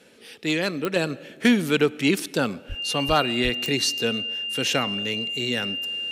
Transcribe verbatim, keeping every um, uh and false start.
Det är ju ändå den huvuduppgiften som varje kristen församling egentligen